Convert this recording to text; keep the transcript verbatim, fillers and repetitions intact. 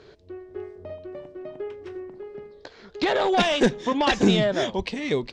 Get away from my piano! Okay, okay.